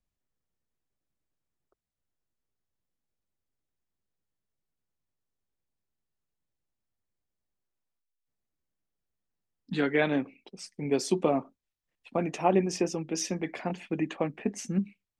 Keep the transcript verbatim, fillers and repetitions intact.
Ja, gerne. Das klingt ja super. Ich meine, Italien ist ja so ein bisschen bekannt für die tollen Pizzen.